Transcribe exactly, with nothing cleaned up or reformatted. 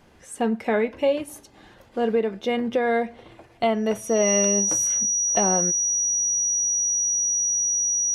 some curry paste, a little bit of ginger, and this is um,